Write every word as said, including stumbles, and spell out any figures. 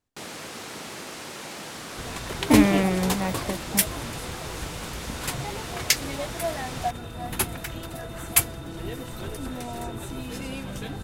হুম, আচ্ছা আচ্ছা।